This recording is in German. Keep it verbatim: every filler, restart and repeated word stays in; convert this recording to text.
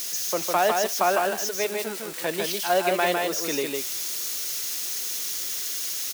ist von Fall zu Fall anzuwenden und kann nicht allgemein ausgelegt